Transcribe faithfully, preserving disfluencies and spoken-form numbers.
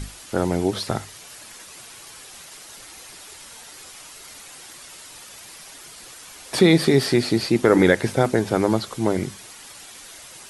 pero me gusta. Sí, sí, sí, sí, sí, pero mira que estaba pensando más como en,